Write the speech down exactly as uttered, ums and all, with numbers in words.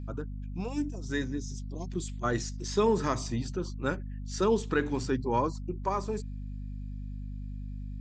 Muitas vezes esses próprios pais são os racistas, né? São os preconceituosos e passam